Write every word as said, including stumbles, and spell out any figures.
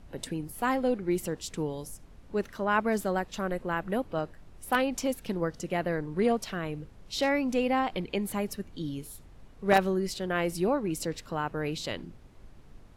between siloed research tools. With Collabra's electronic lab notebook, scientists can work together in real time, sharing data and insights with ease. Revolutionize your research collaboration.